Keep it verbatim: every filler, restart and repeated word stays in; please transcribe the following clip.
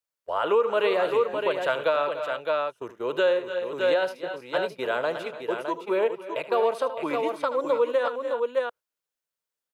वालोर मरे ह्या पंचांगाक पंचांगाक सुर्योदय सूर्यास्त आनी गिराणांची गिराणांची वेळ एका वर्सा पयलींच सांगून दवरल्या दवरल्या